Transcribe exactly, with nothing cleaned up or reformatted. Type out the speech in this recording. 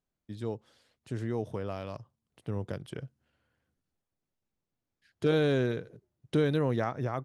就就是又回来了那种感觉。对对，那种牙牙